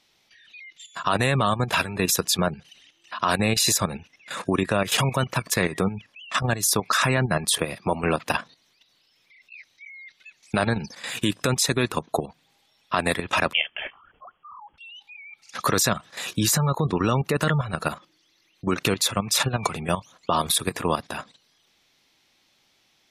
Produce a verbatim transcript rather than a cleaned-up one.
아내의 마음은 다른 데 있었지만 아내의 시선은 우리가 현관 탁자에 둔 항아리 속 하얀 난초에 머물렀다. 나는 읽던 책을 덮고 아내를 바라보았다. 그러자 이상하고 놀라운 깨달음 하나가 물결처럼 찰랑거리며 마음속에 들어왔다.